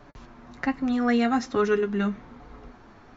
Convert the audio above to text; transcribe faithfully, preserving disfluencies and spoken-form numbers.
как мило я вас тоже люблю